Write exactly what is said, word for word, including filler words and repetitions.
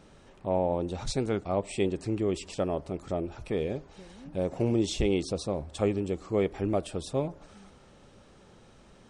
어, 이제 학생들 아홉 시에 이제 등교를 시키라는 어떤 그런 학교에 네. 에, 공문 시행에 있어서 저희도 이제 그거에 발맞춰서